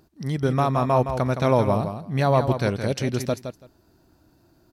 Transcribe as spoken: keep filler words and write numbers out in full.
Niby mama małpka metalowa miała butelkę, czyli dostarczyła